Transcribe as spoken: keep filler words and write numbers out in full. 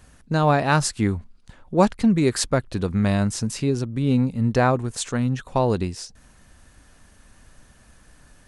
Now I ask you, what can be expected of man since he is a being endowed with strange qualities?